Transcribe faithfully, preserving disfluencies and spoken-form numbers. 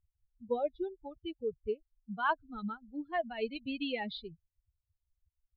গর্জন করতে করতে বাঘ মামা গুহার বাইরে বেরিয়ে আসে।